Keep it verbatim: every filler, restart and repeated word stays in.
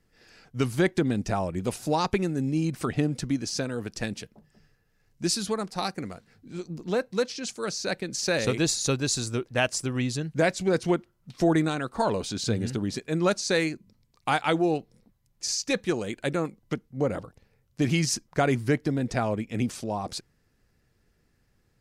The victim mentality, the flopping and the need for him to be the center of attention. This is what I'm talking about. Let let's just for a second say. So this so this is the that's the reason? That's that's what forty-niner Carlos is saying mm-hmm. is the reason. And let's say I, I will stipulate, I don't, but whatever, that he's got a victim mentality and he flops.